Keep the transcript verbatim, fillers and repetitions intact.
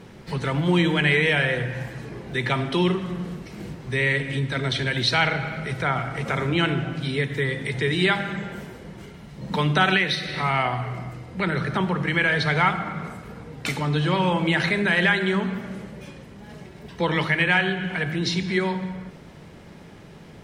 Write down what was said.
Otra muy buena idea de, de Camtur, de internacionalizar esta, esta reunión y este, este día. Contarles a bueno, los que están por primera vez acá, que cuando yo hago mi agenda del año, por lo general, al principio